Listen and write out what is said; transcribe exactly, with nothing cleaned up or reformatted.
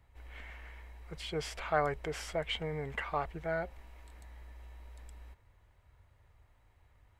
Let's just highlight this section and copy that.